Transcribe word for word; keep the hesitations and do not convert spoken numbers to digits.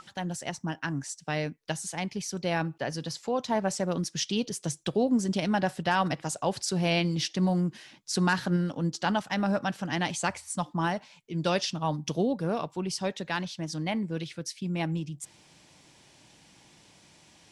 macht einem das erstmal Angst, weil das ist eigentlich so der, also das Vorurteil, was ja bei uns besteht, ist, dass Drogen sind ja immer dafür da, um etwas aufzuhellen, eine Stimmung zu machen und dann auf einmal hört man von einer, ich sage es jetzt nochmal, im deutschen Raum Droge, obwohl ich es heute gar nicht mehr so nennen würde, ich würde es viel mehr Medizin